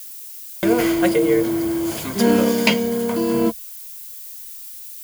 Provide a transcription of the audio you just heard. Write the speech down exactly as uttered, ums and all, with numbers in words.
I can't hear it.